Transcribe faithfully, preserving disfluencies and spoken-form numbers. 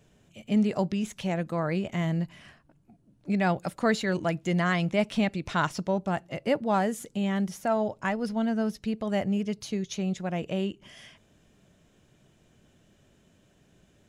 in the obese category. And, you know, of course, you're like denying that can't be possible, but it was. And so I was one of those people that needed to change what I ate.